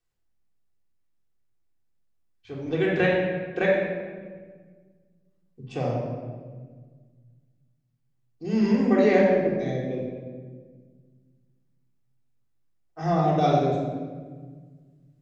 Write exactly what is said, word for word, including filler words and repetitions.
अच्छा देखिए track track. अच्छा। हम्म बढ़िया है, कर सकते हैं मतलब। हाँ डाल दे उसमें।